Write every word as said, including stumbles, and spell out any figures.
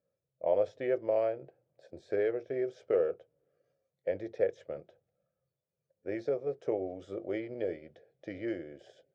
honesty of mind, sincerity of spirit, and detachment. These are the tools that we need to use